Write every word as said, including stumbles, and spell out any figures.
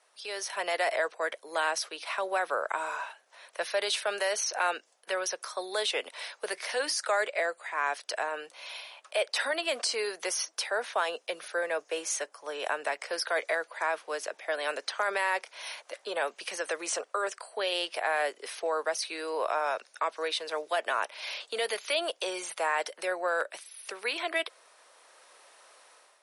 Tokyo's Haneda Airport last week. However, uh, the footage from this, um, there was a collision with a Coast Guard aircraft, um, it turning into this terrifying inferno, basically. Um, that Coast Guard aircraft was apparently on the tarmac, you know, because of the recent earthquake, uh, for rescue, uh, operations or whatnot. You know, the thing is that there were three hundred